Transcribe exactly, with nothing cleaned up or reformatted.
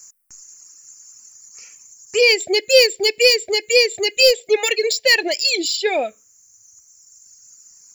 Песня, песня, песня, песня, песни Моргенштерна и еще.